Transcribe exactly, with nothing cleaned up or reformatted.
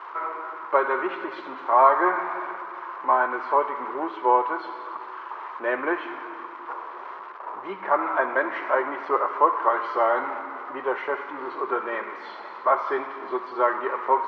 Bei der wichtigsten Frage meines heutigen Grußwortes, nämlich, wie kann ein Mensch eigentlich so erfolgreich sein wie der Chef dieses Unternehmens? Was sind sozusagen die Erfolgs